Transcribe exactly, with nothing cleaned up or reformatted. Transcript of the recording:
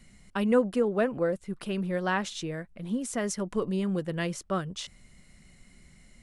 I know Gil Wentworth, who came here last year, and he says he'll put me in with a nice bunch.